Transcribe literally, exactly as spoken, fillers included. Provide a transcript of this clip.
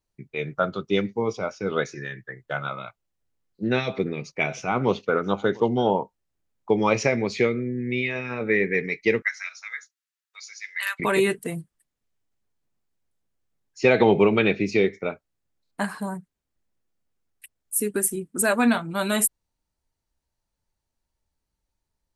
En tanto tiempo se hace residente en Canadá. No, pues nos casamos, pero no fue como, como esa emoción mía de, de me quiero casar, ¿sabes? No sé si me Era por expliqué. irte. Si era como por un beneficio extra. Ajá. Sí, pues sí. O sea, bueno, no, no es